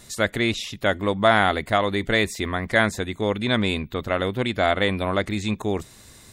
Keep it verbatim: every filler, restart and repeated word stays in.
Sta crescita globale, calo dei prezzi e mancanza di coordinamento tra le autorità rendono la crisi in corso